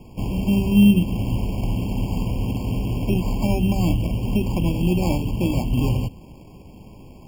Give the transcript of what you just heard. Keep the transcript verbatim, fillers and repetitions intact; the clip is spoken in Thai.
คือชอบมากอ่ะคือทำอะไรไม่ได้แค่อย่างเดียว